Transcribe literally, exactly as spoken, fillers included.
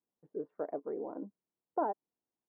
this is for everyone. But